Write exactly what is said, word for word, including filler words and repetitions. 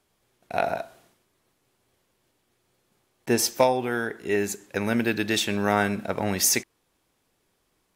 Uh, this folder is a limited edition run of only six